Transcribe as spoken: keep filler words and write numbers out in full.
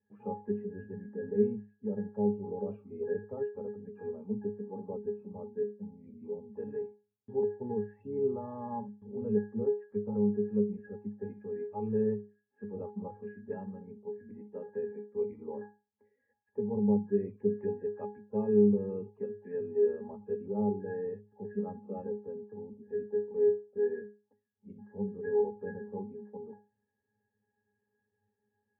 ușa optzeci de mii de lei, iar în cazul orașului Reștaș, care prinde cel mai mult, este vorba de suma de un milion de lei. Vor folosi la unele plăți pe care autoritățile administrativ-teritoriale se văd acum la sfârșit de an în imposibilitatea efectuării lor. Este vorba de cheltuieli de capital, cheltuieli materiale, cofinanțare pentru diferite proiecte din fonduri europene sau din fonduri